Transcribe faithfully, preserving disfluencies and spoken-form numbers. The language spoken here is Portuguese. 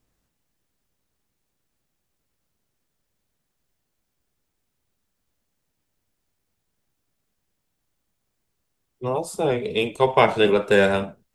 Nossa, em qual parte da Inglaterra?